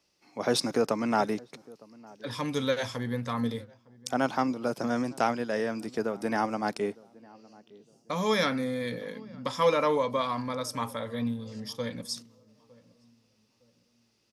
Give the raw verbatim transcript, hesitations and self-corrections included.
وحشنا كده، طمنا عليك. الحمد لله يا حبيبي، انت عامل ايه؟ انا الحمد لله تمام. انت عامل ايه الايام دي كده، والدنيا عامله معاك ايه؟ اهو يعني بحاول اروق بقى، عمال اسمع في اغاني مش طايق نفسي.